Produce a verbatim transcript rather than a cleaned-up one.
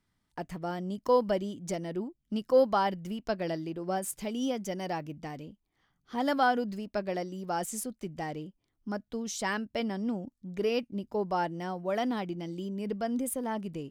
ಅಥವಾ ನಿಕೋಬರಿ ಜನರು ನಿಕೋಬಾರ್ ದ್ವೀಪಗಳಲ್ಲಿರುವ ಸ್ಥಳೀಯ ಜನರಾಗಿದ್ದಾರೆ, ಹಲವಾರು ದ್ವೀಪಗಳಲ್ಲಿ ವಾಸಿಸುತ್ತಿದ್ದಾರೆ ಮತ್ತು ಶಾಂಪೆನ್ ಅನ್ನು ಗ್ರೇಟ್ ನಿಕೋಬಾರ್‌ನ ಒಳನಾಡಿನಲ್ಲಿ ನಿರ್ಬಂಧಿಸಲಾಗಿದೆ.